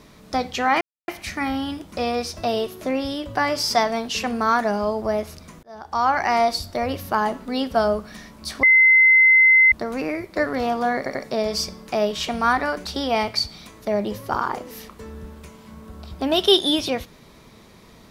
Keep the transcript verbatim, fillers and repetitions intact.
The drivetrain is a three by seven Shimano with the R S thirty-five Revo twin. The rear derailleur is a Shimano T X thirty-five. To make it easier,